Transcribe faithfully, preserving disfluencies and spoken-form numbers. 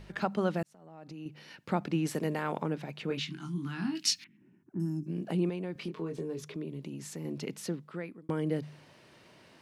A couple of S L R D properties that are now on evacuation alert. Um, and you may know people within those communities, and it's a great reminder